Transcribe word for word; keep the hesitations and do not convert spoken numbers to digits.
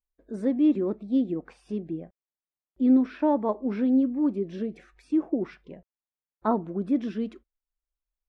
заберет ее к себе. И Нушаба уже не будет жить в психушке, а будет жить